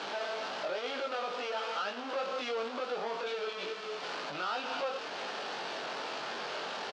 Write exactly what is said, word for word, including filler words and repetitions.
raid നടത്തിയ അൻപത്തി ഒൻപത് ഹോട്ടലുകളിൽ നാൽപ്പത്തി